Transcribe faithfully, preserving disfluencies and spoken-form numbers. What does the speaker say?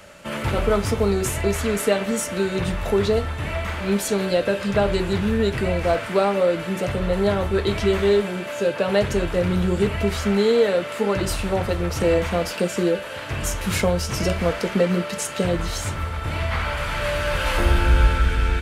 J'ai un peu l'impression qu'on est aussi au service de, du projet, même si on n'y a pas pris part dès le début et qu'on va pouvoir euh, d'une certaine manière un peu éclairer ou te permettre d'améliorer, de peaufiner euh, pour les suivants en fait. Donc c'est un truc assez, assez touchant aussi de se dire qu'on va peut-être mettre notre petite pierre à l'édifice.